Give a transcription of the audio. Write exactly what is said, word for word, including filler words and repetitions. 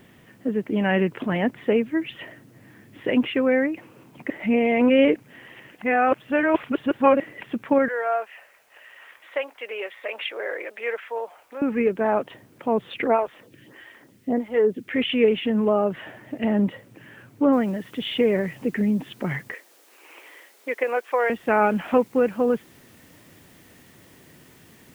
Is it the United Plant Savers Sanctuary? Hang it. Supporter of Sanctity of Sanctuary, a beautiful movie about Paul Strauss and his appreciation, love, and willingness to share the green spark. You can look for us on Hopewood Holistic